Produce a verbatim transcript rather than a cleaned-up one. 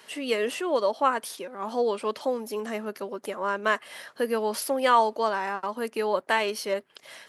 去延续我的话题，然后我说痛经，他也会给我点外卖，会给我送药过来啊，会给我带一些